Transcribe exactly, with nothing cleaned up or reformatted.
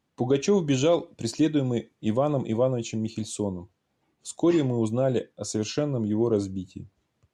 Пугачев бежал, преследуемый Иваном Ивановичем Михельсоном. Вскоре мы узнали о совершенном его разбитии.